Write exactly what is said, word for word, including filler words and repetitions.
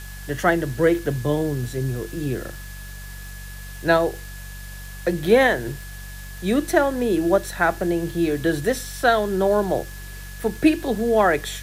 They're trying to break the bones in your ear. Now, again, you tell me what's happening here. Does this sound normal? For people who are extreme